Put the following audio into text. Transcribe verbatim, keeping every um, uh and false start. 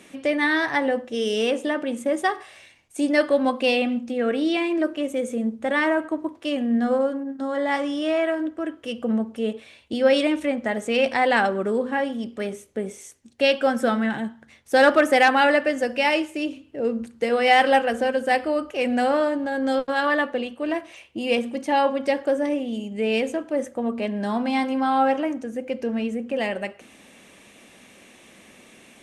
nada a lo que es la princesa, sino como que en teoría en lo que se centraron, como que no, no la dieron, porque como que iba a ir a enfrentarse a la bruja y pues, pues, que con su ama- solo por ser amable pensó que, ay, sí, te voy a dar la razón, o sea, como que no, no, no daba la película y he escuchado muchas cosas y de eso pues como que no me he animado a verla, entonces que tú me dices que la verdad